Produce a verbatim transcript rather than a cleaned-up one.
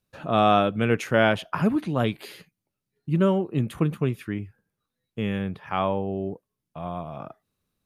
Uh, Men Are Trash. I would like, you know, in twenty twenty-three and how uh,